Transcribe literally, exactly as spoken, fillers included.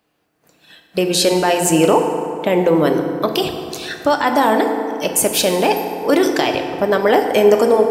Division by zero രണ്ടും വന്നു. Okay, അപ്പോൾ അതാണ് എക്സെപ്ഷൻ്റെ ഒരു കാര്യം. അപ്പോൾ നമ്മൾ എന്തൊക്കെ നോക്കി